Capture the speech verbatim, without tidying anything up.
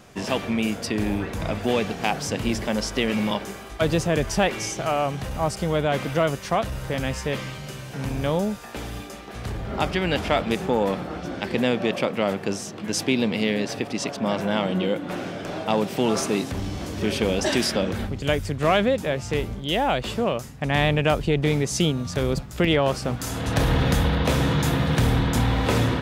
It's helping me to avoid the paps, so he's kind of steering them off. I just had a text um, asking whether I could drive a truck, and I said no. I've driven a truck before. I could never be a truck driver because the speed limit here is fifty-six miles an hour in Europe. I would fall asleep for sure, it's too slow. Would you like to drive it? I said, yeah, sure. And I ended up here doing the scene, so it was pretty awesome.